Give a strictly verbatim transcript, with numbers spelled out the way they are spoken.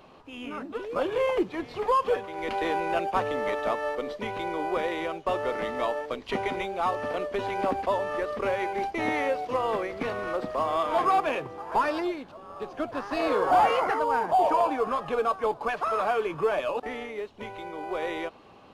My liege, it's Robin! Packing it in and packing it up and sneaking away and buggering off and chickening out and pissing up home. Yes, bravely he is flowing in the spine. Oh, Robin! My liege! It's good to see you. Why is it the word? Surely you have not given up your quest for the Holy Grail. He is sneaking away.